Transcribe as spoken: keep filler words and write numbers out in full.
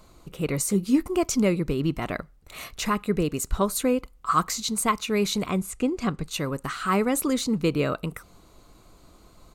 indicators so you can get to know your baby better. Track your baby's pulse rate, oxygen saturation, and skin temperature with the high-resolution video and